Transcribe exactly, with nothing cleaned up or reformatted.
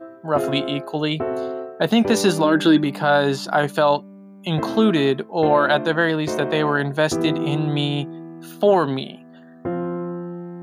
roughly equally. I think this is largely because I felt included, or at the very least that they were invested in me for me.